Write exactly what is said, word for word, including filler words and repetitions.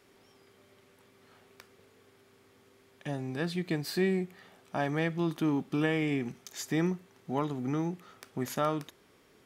And as you can see, I'm able to play Steam World of Gnu without